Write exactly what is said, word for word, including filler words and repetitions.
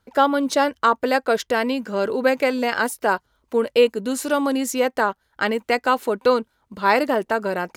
एका मनशान आपल्या कश्टांनी घर उबें केल्लें आसता पूण एक दुसरो मनीस येता आनी तेका फटोवन भायर घालता घरांत